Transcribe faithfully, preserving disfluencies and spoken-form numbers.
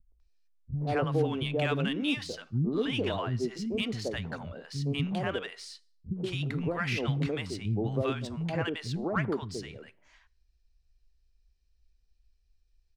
California Governor Newsom legalizes interstate commerce in cannabis. Key congressional committee will vote on cannabis record sealing.